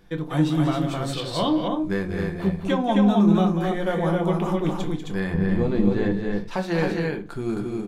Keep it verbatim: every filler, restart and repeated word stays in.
에도 관심이 많으셔서 네네 국경 없는 음악회라고 하는 걸 또 하고 있죠. 네, 이거는 이제 사실 그